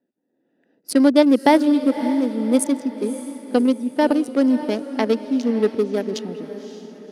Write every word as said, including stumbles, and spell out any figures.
Ce modèle n'est pas une utopie, mais une nécessité, comme le dit Fabrice Bonifay, avec qui j'ai eu le plaisir d'échanger.